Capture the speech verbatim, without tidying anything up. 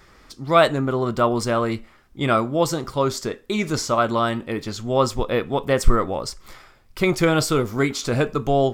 right in the middle of the doubles alley. You know, wasn't close to either sideline. It just was what it what that's where it was. King Turner sort of reached to hit the ball,